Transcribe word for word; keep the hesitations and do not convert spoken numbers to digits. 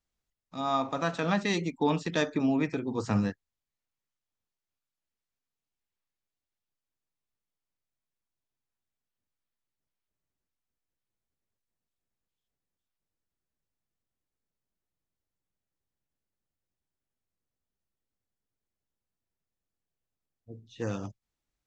आ, पता चलना चाहिए कि कौन सी टाइप की मूवी तेरे को पसंद है। अच्छा।